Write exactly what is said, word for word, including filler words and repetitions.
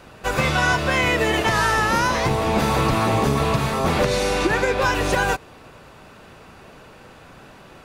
Everybody's trying to